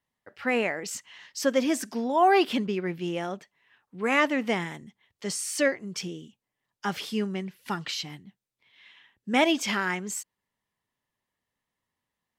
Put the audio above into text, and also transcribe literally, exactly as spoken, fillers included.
prayers so that his glory can be revealed rather than the certainty of human function. Many times,